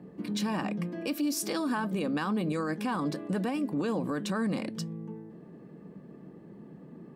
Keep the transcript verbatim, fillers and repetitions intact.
check. If you still have the amount in your account, the bank will return it.